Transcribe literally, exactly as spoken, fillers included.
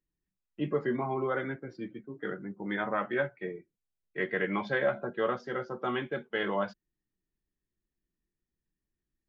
Y pues fuimos a un lugar en específico que venden comidas rápidas que, que, que no sé hasta qué hora cierra exactamente, pero a